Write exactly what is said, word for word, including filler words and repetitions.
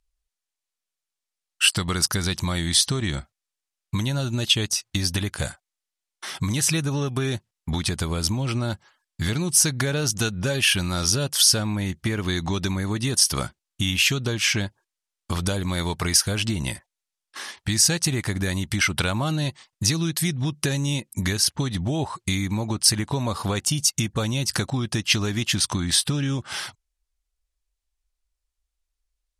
Чтобы рассказать мою историю, мне надо начать издалека. Мне следовало бы, будь это возможно, вернуться гораздо дальше назад, в самые первые годы моего детства, и еще дальше, вдаль моего происхождения. Писатели, когда они пишут романы, делают вид, будто они Господь Бог и могут целиком охватить и понять какую-то человеческую историю,